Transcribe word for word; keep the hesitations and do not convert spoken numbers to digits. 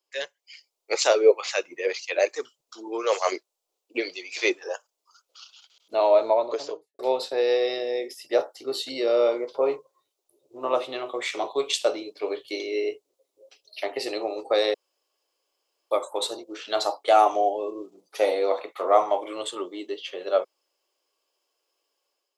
non sapevo cosa dire perché veramente buono, ma io mi devi credere. No, eh, ma quando questo... cose, questi piatti così, eh, che poi uno alla fine non capisce manco che ci sta dentro, perché cioè, anche se noi comunque qualcosa di cucina sappiamo, cioè qualche programma pure uno se lo vede, eccetera.